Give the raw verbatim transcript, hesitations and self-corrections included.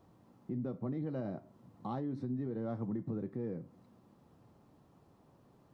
இந்த பணிகளை ஆய்வு செஞ்சு விரைவாக முடிப்பதற்கு